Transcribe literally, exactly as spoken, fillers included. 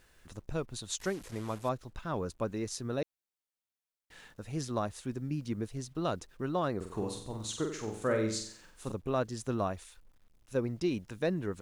for the purpose of strengthening my vital powers by the assimilation of his life through the medium of his blood, relying of course upon the scriptural phrase, "For the blood is the life," though indeed the vendor of